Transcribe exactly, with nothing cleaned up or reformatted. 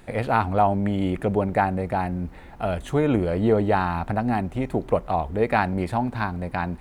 เอช อาร์ ของเรามีกระบวนการในการช่วยเหลือเยียวยาพนักงานที่ถูกปลดออกด้วยการมีช่องทางในการ